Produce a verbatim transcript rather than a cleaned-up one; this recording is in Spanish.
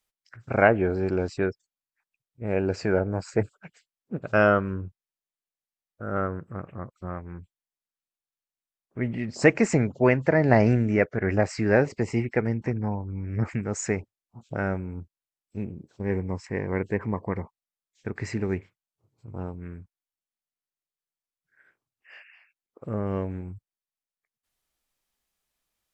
Rayos de la ciudad, eh, la ciudad, no sé. Am, am, ah, ah, am. Oye, sé que se encuentra en la India, pero en la ciudad específicamente no, no, no sé. Am, mm, a ver, no sé, a ver, déjame acuerdo. Creo que sí lo vi. Am, am,